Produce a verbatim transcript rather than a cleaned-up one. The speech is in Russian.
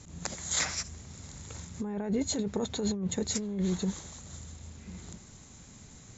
Мои родители просто замечательные люди.